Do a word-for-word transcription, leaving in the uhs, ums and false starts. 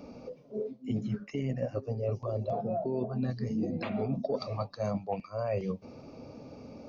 Igitera Abanyarwanda ubwoba n'agahinda n'uko amagambo nk'ayo